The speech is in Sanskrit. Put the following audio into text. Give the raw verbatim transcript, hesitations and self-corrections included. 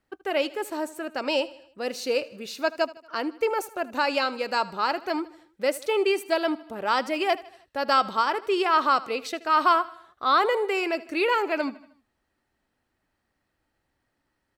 नवदशशतोत्तरैकसहस्रतमे वर्षे विश्वकप् अन्तिमस्पर्धायां यदा भारतं वेस्ट्इण्डीस् दलं पराजयत् तदा भारतीयाः प्रेक्षकाः आनन्देन क्रीडाङ्गणं